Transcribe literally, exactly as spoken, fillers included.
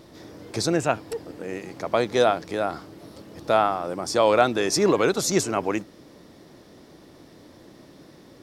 Que son esas, eh, capaz que queda, queda, está demasiado grande decirlo, pero esto sí es una política.